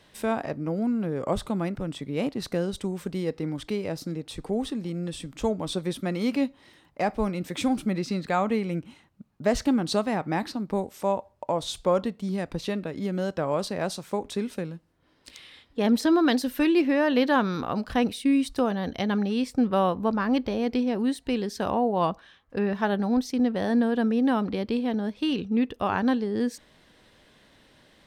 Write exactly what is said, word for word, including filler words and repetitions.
før at nogen øh, også kommer ind på en psykiatrisk skadestue, fordi at det måske er sådan lidt psykoselignende symptomer. Så hvis man ikke er på en infektionsmedicinsk afdeling, hvad skal man så være opmærksom på for at spotte de her patienter, i og med at der også er så få tilfælde? Jamen, så må man selvfølgelig høre lidt om omkring sygehistorien og anamnesen, hvor, hvor mange dage det her udspillet sig over. Øh, har der nogensinde været noget, der minder om det? Er det her noget helt nyt og anderledes?